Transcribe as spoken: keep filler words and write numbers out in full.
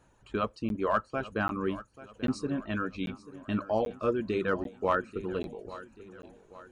to obtain the arc flash boundary, incident energy, and all other data required for the labels.